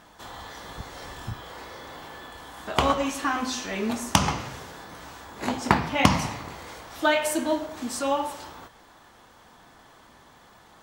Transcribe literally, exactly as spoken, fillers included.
But all these hamstrings need to be kept flexible and soft.